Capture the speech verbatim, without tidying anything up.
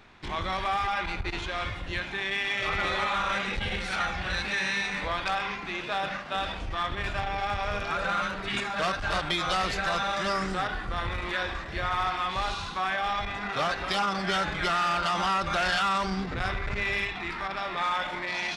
भगवानिति शब्यते भगवानिति शब्यते वदन्ति तत्तत्त्वविदः वदन्ति तत्त्वविदस्तत्रं सत्वं यज्ञानमद्वयं सत्यं यज्ञानमद्वयं ब्रह्मेति परमात्मेति